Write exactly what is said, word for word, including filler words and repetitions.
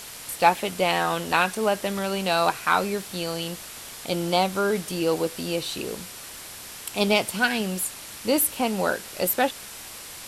stuff it down, not to let them really know how you're feeling, and never deal with the issue. And at times, this can work, especially